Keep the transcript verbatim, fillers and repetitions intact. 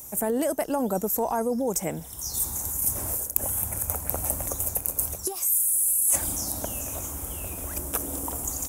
for a little bit longer before I reward him. Yes!